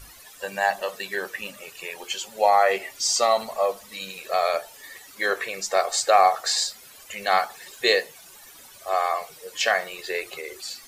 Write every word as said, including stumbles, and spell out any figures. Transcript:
than that of the European A K, which is why some of the uh, European-style stocks do not fit um, the Chinese A Ks.